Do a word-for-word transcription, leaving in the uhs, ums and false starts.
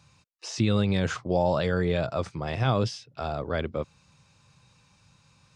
ceiling-ish wall area of my house, uh, right above